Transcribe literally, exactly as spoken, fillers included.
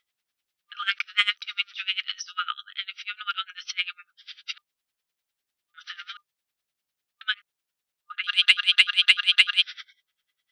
like that to enjoy it as well. And if you're not on the same